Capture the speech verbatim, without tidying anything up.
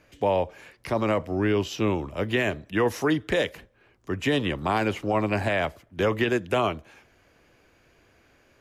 ball coming up real soon. Again, your free pick, Virginia, minus one and a half. They'll get it done.